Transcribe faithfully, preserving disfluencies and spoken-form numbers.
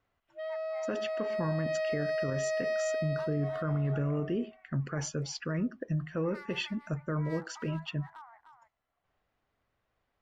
Such performance characteristics include permeability, compressive strength, and coefficient of thermal expansion.